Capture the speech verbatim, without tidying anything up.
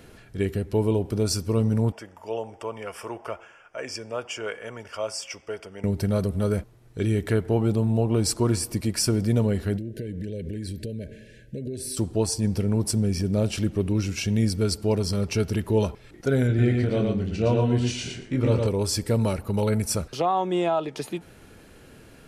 Rijeka je povela u pedeset prvoj minuti golom Tonija Fruka, a izjednačio je Emin Hasić u petoj minuti nadoknade. Rijeka je pobjedom mogla iskoristiti kikseve Dinama i Hajduka i bila je blizu tome, no gosti su u posljednjim trenucima izjednačili produživši niz bez poraza na četiri kola. Trener Rijeke Radomir Đalović i vratar Osijeka Marko Malenica. Žao mi je, ali čestit...